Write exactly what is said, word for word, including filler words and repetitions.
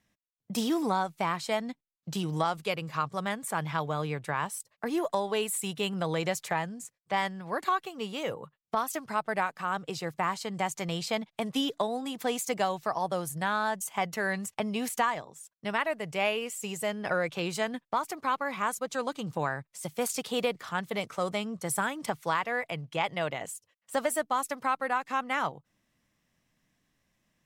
Do you love fashion? Do you love getting compliments on how well you're dressed? Are you always seeking the latest trends? Then we're talking to you. Boston Proper dot com is your fashion destination and the only place to go for all those nods, head turns, and new styles. No matter the day, season, or occasion, Boston Proper has what you're looking for. Sophisticated, confident clothing designed to flatter and get noticed. So visit Boston Proper dot com now.